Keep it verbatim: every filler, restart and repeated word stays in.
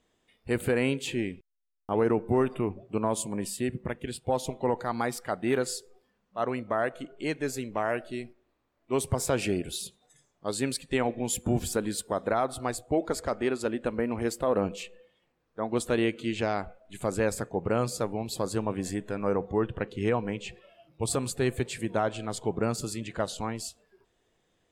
referente ao aeroporto do nosso município, para que eles possam colocar mais cadeiras para o embarque e desembarque dos passageiros. Nós vimos que tem alguns puffs ali quadrados, mas poucas cadeiras ali também no restaurante. Então, gostaria aqui já de fazer essa cobrança, vamos fazer uma visita no aeroporto para que realmente possamos ter efetividade nas cobranças e indicações